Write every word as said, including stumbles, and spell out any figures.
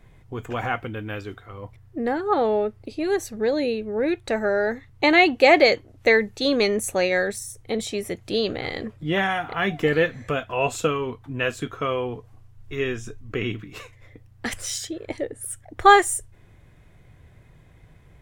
with what happened to Nezuko. No, he was really rude to her. And I get it. They're demon slayers, and she's a demon. Yeah, I get it, but also Nezuko is baby. She is. Plus,